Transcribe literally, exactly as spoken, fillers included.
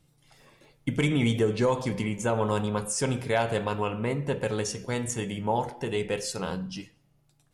I primi videogiochi utilizzavano animazioni create manualmente per le sequenze di morte dei personaggi.